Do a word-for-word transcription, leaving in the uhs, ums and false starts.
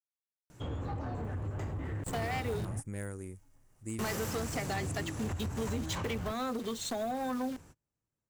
Sério? Merrily. Mas a sua ansiedade tá, tipo, inclusive te privando do sono.